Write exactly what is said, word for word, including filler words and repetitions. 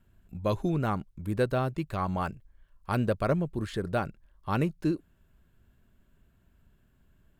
பஹூநாம் விததாதி come on, அந்த பரமபுருஷர்தான் அனைத்து